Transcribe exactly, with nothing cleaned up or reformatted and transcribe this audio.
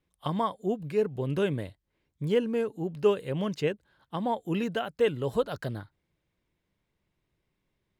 ᱟᱢᱟᱜ ᱩᱯ ᱜᱮᱨ ᱵᱚᱱᱫᱚᱭ ᱢᱮ ᱾ ᱧᱮᱞ ᱢᱮ ᱩᱯ ᱫᱚ ᱮᱢᱚᱱ ᱪᱮᱫ ᱟᱢᱟᱜ ᱩᱞᱤ ᱫᱟᱜ ᱛᱮ ᱞᱚᱦᱚᱫ ᱟᱠᱟᱱᱟ ᱾